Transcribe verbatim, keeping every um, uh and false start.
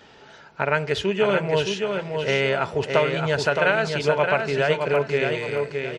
Arranque suyo, Arranque hemos, suyo, hemos eh, ajustado eh, líneas ajustado atrás líneas y luego a partir de ahí creo que, creo que